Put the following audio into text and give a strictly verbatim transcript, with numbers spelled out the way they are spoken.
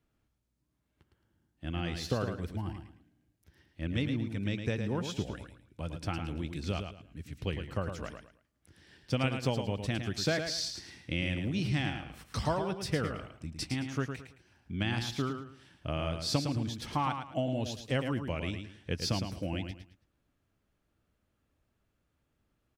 And I started with mine. And maybe we can make that your story by the time the week is up, if you play your cards right. Tonight it's all about tantric sex, and we have Carla Terra, the tantric master, uh, someone who's taught almost everybody at some point